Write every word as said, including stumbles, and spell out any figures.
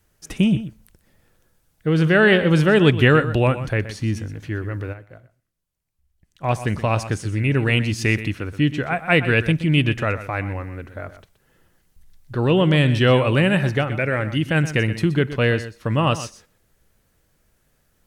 team. It was a very it was a very LeGarrette Blount type season, if you remember that guy. Austin Kloska says, we need a rangy safety for the future. I, I agree. I think you need to try to find one in the draft. Gorilla Man Joe, Atlanta has gotten better on defense, getting two good players from us.